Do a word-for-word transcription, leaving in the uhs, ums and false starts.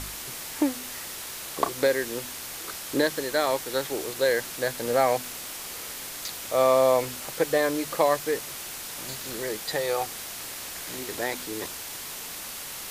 It was better than nothing at all, because that's what was there, nothing at all. Um, I put down new carpet. You can't really tell. I need to vacuum it.